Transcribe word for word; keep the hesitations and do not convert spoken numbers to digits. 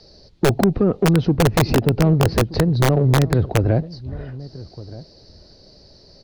Ocupa una superfície total de set-cents nou metres quadrats.